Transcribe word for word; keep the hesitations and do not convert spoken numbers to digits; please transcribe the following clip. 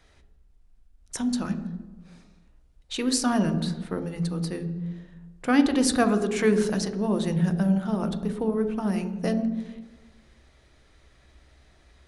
Sometime. She was silent for a minute or two, trying to discover the truth as it was in her own heart before replying. Then